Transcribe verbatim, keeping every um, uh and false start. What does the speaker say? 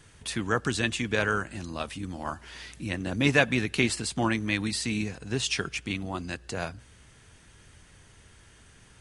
to represent you better and love you more. And uh, may that be the case this morning. May we see this church being one that uh,